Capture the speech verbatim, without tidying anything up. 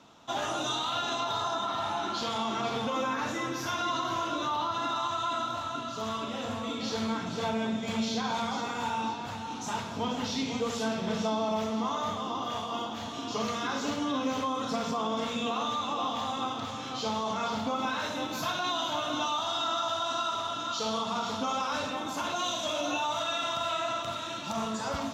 خورشید و صد هزار ماه چون از روی مرتضی را شاه عبدالعظیم سلام الله شاه عبدالعظیم سلام الله حاتم